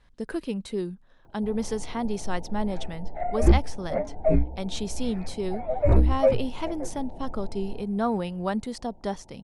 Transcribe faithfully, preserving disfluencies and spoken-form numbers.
The cooking, too, under Missus Handyside's management, was excellent, and she seemed, too, to have a heaven-sent faculty in knowing when to stop dusting.